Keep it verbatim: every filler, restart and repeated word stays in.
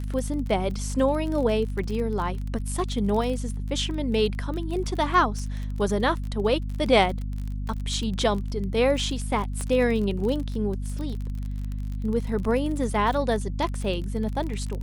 was in bed, snoring away for dear life, but such a noise as the fisherman made coming into the house was enough to wake the dead. Up she jumped, and there she sat, staring and winking with sleep, and with her brains as addled as a duck's eggs in a thunderstorm.